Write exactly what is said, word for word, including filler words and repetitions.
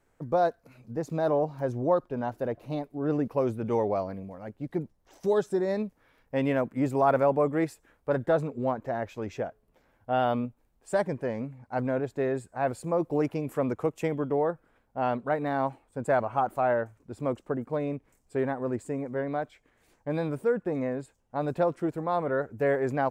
but this metal has warped enough that I can't really close the door well anymore. Like, you could force it in and, you know, use a lot of elbow grease, but it doesn't want to actually shut. Um, second thing I've noticed is I have smoke leaking from the cook chamber door. Um, right now, since I have a hot fire, the smoke's pretty clean, so you're not really seeing it very much. And then the third thing is, on the Tell True thermometer, there is now